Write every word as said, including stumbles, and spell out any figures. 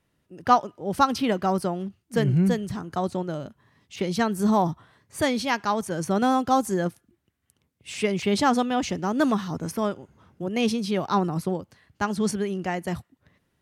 高我放弃了高中正、嗯、正常高中的选项之后，剩下高职的时候，那时候高职的选学校的时候没有选到那么好的时候，我内心其实有懊恼，说我当初是不是应该再